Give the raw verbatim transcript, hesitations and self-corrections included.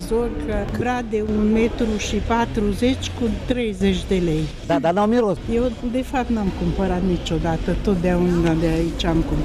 Că crade un metru și patruzeci cu treizeci de lei. Da, dar n-au miros. Eu, de fapt, n-am cumpărat niciodată. Totdeauna de aici am cumpărat.